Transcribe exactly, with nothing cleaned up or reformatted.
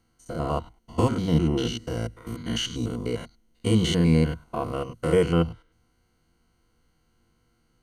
sa odmienujete v dnešní době. Inženýr Pavel Rydl.